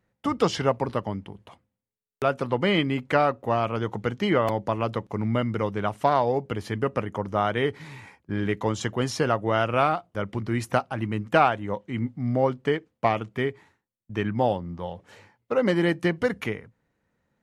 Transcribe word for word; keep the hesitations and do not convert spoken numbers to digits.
Tutto si rapporta con tutto. L'altra domenica qua a Radio Cooperativa abbiamo parlato con un membro della FAO, per esempio, per ricordare le conseguenze della guerra dal punto di vista alimentario in molte parti del mondo. Però mi direte perché?